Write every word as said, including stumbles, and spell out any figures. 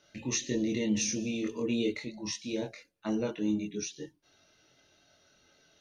ikusten diren zubi horiek guztiak aldatu egin dituzte.